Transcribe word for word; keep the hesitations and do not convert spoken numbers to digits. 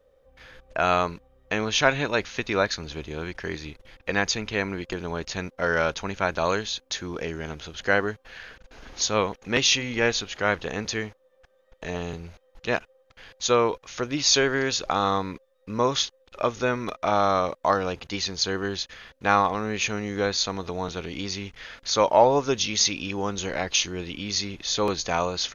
Um, and let's try to hit like fifty likes on this video. That'd be crazy. And at ten K, I'm gonna be giving away ten or uh, twenty-five dollars to a random subscriber. So make sure you guys subscribe to enter. And yeah. So for these servers, um, most of them uh, are like decent servers. Now I'm going to be showing you guys some of the ones that are easy. So all of the G C E ones are actually really easy. So is Dallas.